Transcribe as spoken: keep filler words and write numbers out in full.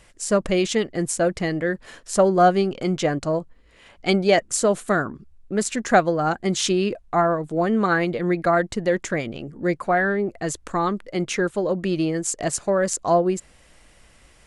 so patient and so tender, so loving and gentle, and yet so firm. Mister Trévola and she are of one mind in regard to their training, requiring as prompt and cheerful obedience as Horace always